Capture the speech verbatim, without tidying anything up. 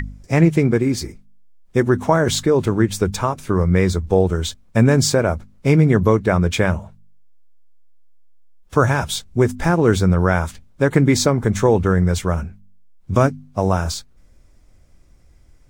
Anything but easy. It requires skill to reach the top through a maze of boulders, and then set up, aiming your boat down the channel. Perhaps, with paddlers in the raft, there can be some control during this run. But, alas,